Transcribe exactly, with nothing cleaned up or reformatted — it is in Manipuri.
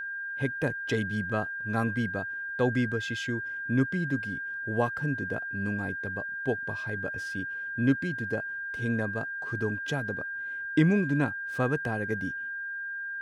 ꯍꯦꯛꯇ ꯆꯩꯕꯤꯕ ꯉꯥꯡꯕꯤꯕ ꯇꯧꯕꯤꯕꯁꯤꯁꯨ ꯅꯨꯄꯤꯗꯨꯒꯤ ꯋꯥꯈꯟꯗꯨꯗ ꯅꯨꯡꯉꯥꯏꯇꯕ ꯄꯣꯛꯄ ꯍꯥꯏꯕ ꯑꯁꯤ ꯅꯨꯄꯤꯗꯨꯗ ꯊꯦꯡꯅꯕ ꯈꯨꯗꯣꯡꯆꯥꯗꯕ ꯏꯃꯨꯡꯗꯨꯅ ꯐꯕ ꯇꯥꯔꯒꯗꯤ